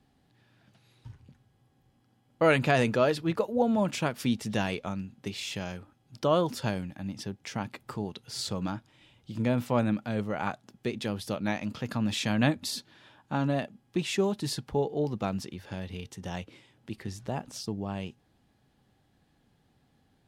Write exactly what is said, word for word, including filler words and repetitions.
Alright, okay then guys, we've got one more track for you today on this show. Dial Tone, and it's a track called Summer. You can go and find them over at bitjobs dot net and click on the show notes. And uh, be sure to support all the bands that you've heard here today, because that's the way